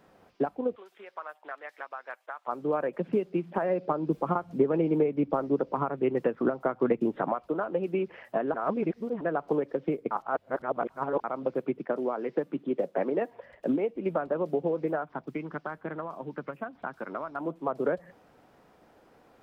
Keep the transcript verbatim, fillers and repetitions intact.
ලකුණු තුන්සිය පනස් නවයක් ලබා ගත්තා පන්දුවාර එකසිය තිස් හයයි පන්දු පහක් දෙවැනි ඉනිමේදී පන්දුවට පහර දෙන්නට ශ්‍රී ලංකා ක්‍රීඩකයින් සමත් වුණා. මෙහිදී ලාමි රිතුරේ ලකුණු එකසිය එකක ආරම්භක පිටිකරුවා ලෙස පිටියට පැමිණ මේ පිළිබඳව බොහෝ දෙනා සතුටින් කතා කරනවා, ඔහුට ප්‍රශංසා කරනවා. නමුත් මధుර